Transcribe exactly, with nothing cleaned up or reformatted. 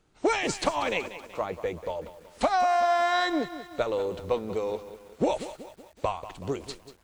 Where's Tiny? cried Big Bob. Fang! bellowed Bungo. Woof! barked Brute.